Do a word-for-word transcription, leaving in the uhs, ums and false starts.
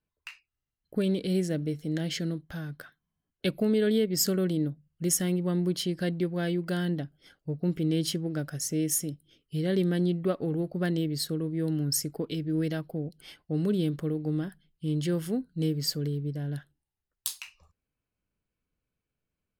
Queen Elizabeth National Park. Ekkuumiro ly'ebisolo lino lisangibwa mu bukiikaddyo bwa Uganda okumpi n'ekibuga Kasese era limanyiddwa olw'okuba n'ebisolo by'omu nsiko ebiwerako omuli empologoma, enjovu n'ebisolo ebirala.